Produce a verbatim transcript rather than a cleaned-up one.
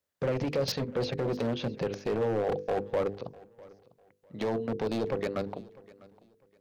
Prácticas siempre creo que tenemos en tercero o, o cuarto. Yo aún no he podido porque no he,